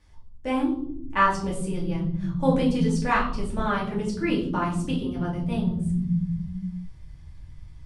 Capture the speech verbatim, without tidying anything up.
Ben?" asked Miss Celia, hoping to distract his mind from his grief by speaking of other things.